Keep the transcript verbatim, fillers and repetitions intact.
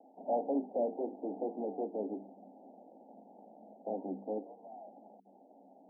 Uh, thanks, uh, Chris, for taking my trip over. Thank you, Chris.